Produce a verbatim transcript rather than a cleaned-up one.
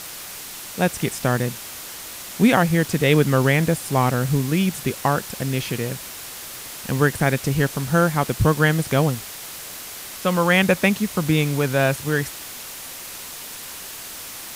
Let's get started. We are here today with Miranda Slaughter, who leads the ART Initiative, and we're excited to hear from her how the program is going. So Miranda, thank you for being with us. We're